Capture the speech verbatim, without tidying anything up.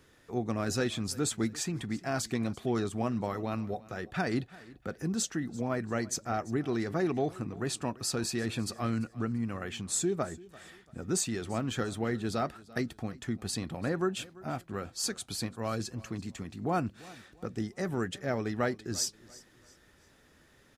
Organisations this week seem to be asking employers one by one what they paid, but industry-wide rates are readily available in the Restaurant Association's own remuneration survey. Now, this year's one shows wages up eight point two percent on average, after a six percent rise in twenty twenty-one. But the average hourly rate is